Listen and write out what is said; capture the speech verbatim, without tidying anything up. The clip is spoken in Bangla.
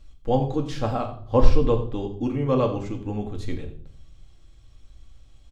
পঙ্কজ সাহা, হর্ষ দত্ত, উর্মিমালা বসু প্রমুখ ছিলেন।